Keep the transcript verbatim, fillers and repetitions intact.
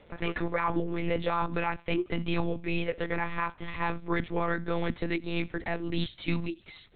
I think Corral will win the job, but I think the deal will be that they're going to have to have Bridgewater go into the game for at least two weeks.